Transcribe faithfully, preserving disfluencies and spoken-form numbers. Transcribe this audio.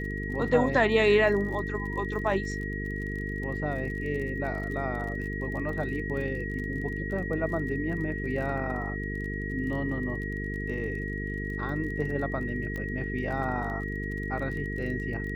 ¿O te gustaría ir a algún otro, otro país? Vos sabés que la, la, después cuando salí fue tipo, un poquito después de la pandemia me fui a... No, no, no. Eh, antes de la pandemia fue, me fui a, a Resistencia,